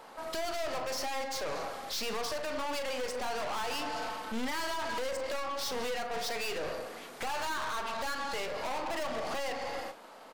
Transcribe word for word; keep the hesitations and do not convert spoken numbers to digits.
todo lo que se ha hecho, si vosotros no hubierais estado ahí, nada de esto se hubiera conseguido. Cada habitante, hombre o mujer,